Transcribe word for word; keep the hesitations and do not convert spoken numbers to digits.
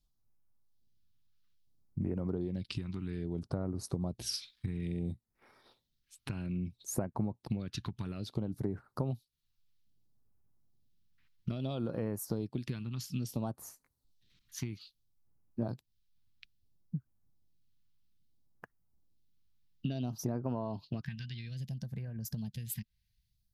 Bien, hombre, bien aquí dándole vuelta a los tomates. Eh, están, están como, como achicopalados con el frío. ¿Cómo? No, no, lo- eh, estoy cultivando unos, unos tomates. Sí, ya- no, no, sino como, como acá en donde yo vivo hace tanto frío, los tomates están